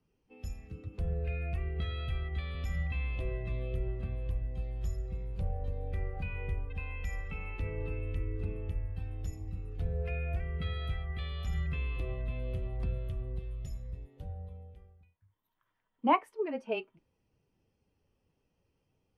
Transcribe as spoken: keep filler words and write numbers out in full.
Next, I'm going to take